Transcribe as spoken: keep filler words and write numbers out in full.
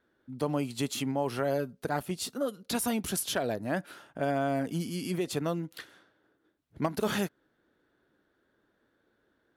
do moich dzieci może trafić. No, czasami przestrzelę, nie? E, i, i, I wiecie, no mam trochę